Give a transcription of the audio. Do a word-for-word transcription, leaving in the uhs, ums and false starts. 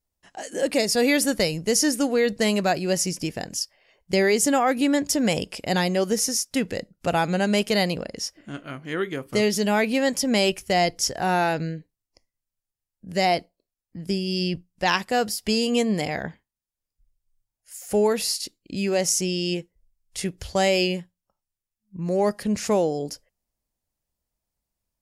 Uh, okay, so here's the thing. This is the weird thing about U S C's defense. There is an argument to make, and I know this is stupid, but I'm going to make it anyways. Uh-oh, here we go, folks. There's an argument to make that um, that the backups being in there forced U S C to play more controlled